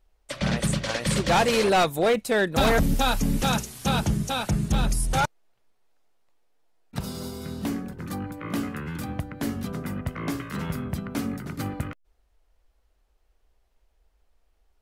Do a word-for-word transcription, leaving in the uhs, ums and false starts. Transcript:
Nice, nice. Gotti la Voiter Neuer. Ha, ha, ha, ha, ha, stop.